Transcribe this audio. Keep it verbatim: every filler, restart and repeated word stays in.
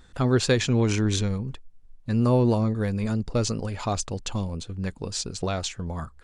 Conversation was resumed, and no longer in the unpleasantly hostile tones of Nicholas's last remark.